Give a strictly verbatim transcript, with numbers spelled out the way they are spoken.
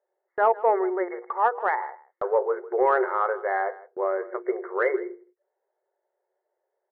cell phone-related car crash. What was born out of that was something great.